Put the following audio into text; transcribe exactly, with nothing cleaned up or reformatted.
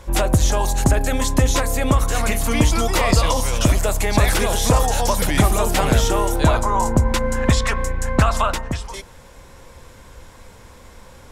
Zahlt sich aus, seitdem ich den Scheiß hier mach, geht's für mich nur geradeaus. Spielt das Game als wäre Schach, was du kannst, das kann ich auch. Ja. Ich geb Gas, was ich